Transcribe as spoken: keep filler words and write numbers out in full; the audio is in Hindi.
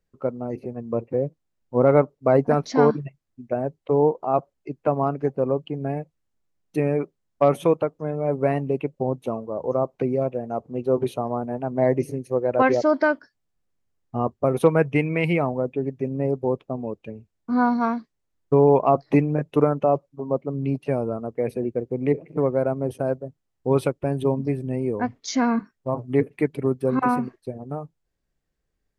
करना इसी नंबर पे। और अगर बाई चांस अच्छा। कॉल नहीं मिलता है तो आप इतना मान के चलो कि मैं जे- परसों तक में मैं वैन लेके पहुंच जाऊंगा, और आप तैयार रहना, अपने जो भी सामान है ना, मेडिसिन वगैरह भी आप। परसों तक? हाँ, परसों मैं दिन में ही आऊंगा क्योंकि दिन में ये बहुत कम होते हैं। हाँ हाँ। तो आप दिन में तुरंत आप मतलब नीचे आ जाना कैसे भी करके, लिफ्ट वगैरह में शायद हो सकता है जोम्बिस नहीं हो। अच्छा। तो आप लिफ्ट के थ्रू जल्दी से हाँ नीचे आना।